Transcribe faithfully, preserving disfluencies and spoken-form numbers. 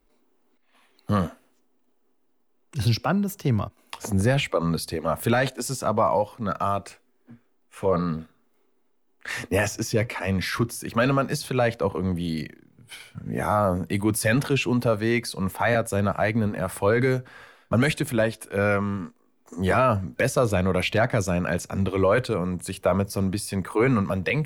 Hm. Das ist ein spannendes Thema. Das ist ein sehr spannendes Thema. Vielleicht ist es aber auch eine Art von... Ja, es ist ja kein Schutz. Ich meine, man ist vielleicht auch irgendwie ja, egozentrisch unterwegs und feiert seine eigenen Erfolge. Man möchte vielleicht ähm, ja, besser sein oder stärker sein als andere Leute und sich damit so ein bisschen krönen. Und man denkt